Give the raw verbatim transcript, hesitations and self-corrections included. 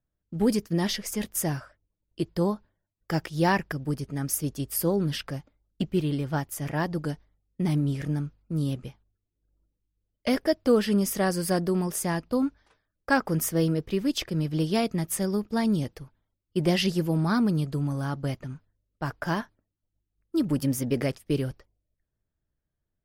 будет в наших сердцах, и то, как ярко будет нам светить солнышко и переливаться радуга на мирном небе. Эко тоже не сразу задумался о том, как он своими привычками влияет на целую планету, и даже его мама не думала об этом. Пока не будем забегать вперед.